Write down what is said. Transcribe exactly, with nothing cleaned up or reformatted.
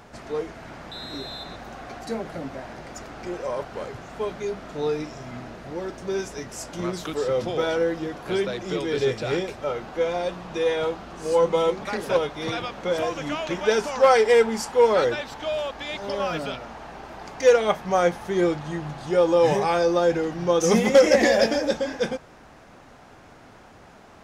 Plate? Yeah. Don't come back. Get off my fucking plate, you worthless excuse for a batter. You couldn't even hit a goddamn warm-up fucking pad. That's right, and we scored. And they've scored the equalizer. Uh, get off my field, you yellow highlighter motherfucker. Yeah.